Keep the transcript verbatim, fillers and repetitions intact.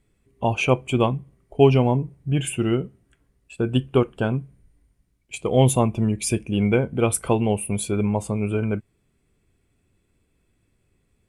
ahşapçıdan kocaman bir sürü işte dikdörtgen, işte on santim yüksekliğinde, biraz kalın olsun istedim masanın üzerinde